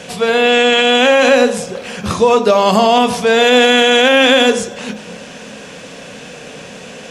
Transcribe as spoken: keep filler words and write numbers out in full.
حافظ خدا حافظ